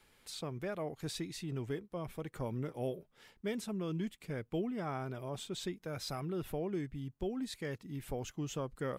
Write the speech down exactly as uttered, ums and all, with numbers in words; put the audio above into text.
som hvert år kan ses i november for det kommende år. Men som noget nyt kan boligejerne også se deres samlede foreløbige boligskat i forskudsopgør.